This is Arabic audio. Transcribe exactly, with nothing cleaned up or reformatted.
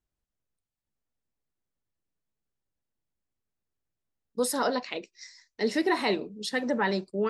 بص هقول لك حاجه. الفكره حلوه، مش هكدب عليك، هو